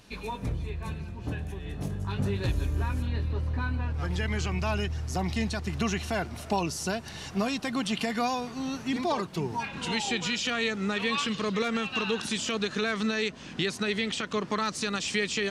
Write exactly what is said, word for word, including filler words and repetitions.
Chłopi przyjechali z Puszczy, Andrzej Lepek. Dla mnie jest to skandal. Będziemy żądali zamknięcia tych dużych ferm w Polsce, no i tego dzikiego y, importu. Oczywiście dzisiaj największym problemem w produkcji trzody chlewnej jest największa korporacja na świecie.